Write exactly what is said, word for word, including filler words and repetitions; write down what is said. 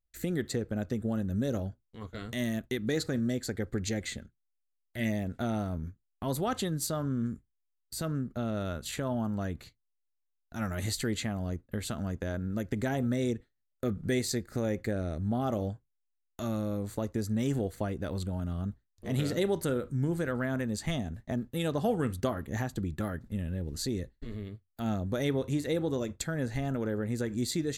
fingertip and I think one in the middle. Okay. And it basically makes like a projection. And um, I was watching some some uh show on like, I don't know, History Channel like or something like that, and like the guy made a basic like uh, model of like this naval fight that was going on, and okay. he's able to move it around in his hand. And you know the whole room's dark; it has to be dark, you know, and able to see it. Mm-hmm. Uh, but able, he's able to like turn his hand or whatever, and he's like, "You see this